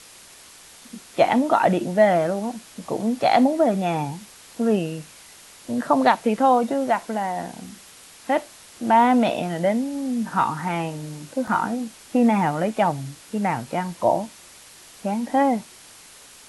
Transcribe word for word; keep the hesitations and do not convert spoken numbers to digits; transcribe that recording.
chả muốn gọi điện về luôn á, cũng chả muốn về nhà. Vì không gặp thì thôi, chứ gặp là hết ba mẹ là đến họ hàng cứ hỏi khi nào lấy chồng, khi nào cho ăn cổ, chán thế.